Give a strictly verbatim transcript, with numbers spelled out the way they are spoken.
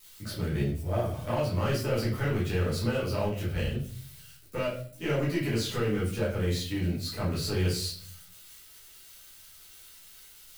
move in. Wow. I was amazed. I was incredibly generous. I mean, that was old Japan. But, you know, we did get a stream of Japanese students come to see us